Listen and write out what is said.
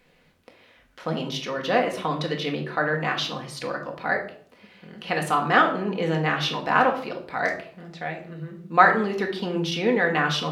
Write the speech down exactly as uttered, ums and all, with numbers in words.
Plains, Georgia is home to the Jimmy Carter National Historical Park. Mm-hmm. Kennesaw Mountain is a national battlefield park. That's right. Mm-hmm. Martin Luther King Junior National